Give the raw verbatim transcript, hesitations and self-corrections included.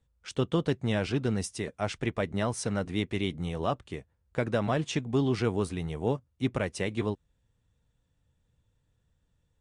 что тот от неожиданности аж приподнялся на две передние лапки, когда мальчик был уже возле него и протягивал